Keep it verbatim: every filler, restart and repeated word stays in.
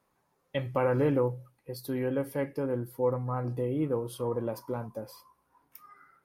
En paralelo, estudió el efecto del formaldehído sobre las plantas.